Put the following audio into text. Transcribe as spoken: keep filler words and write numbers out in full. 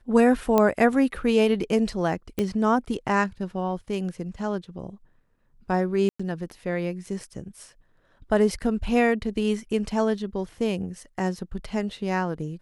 Wherefore every created intellect is not the act of all things intelligible, by reason of its very existence, but is compared to these intelligible things as a potentiality